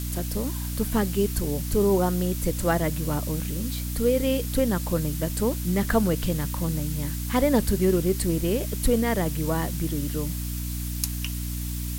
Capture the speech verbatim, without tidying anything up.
tatu tupagitwo turugamite twa rangi wa orange, twiri twina kona ithatu na kamwe kena kona inya. Hari na tuthiururi twiri twina rangi wa biruiro.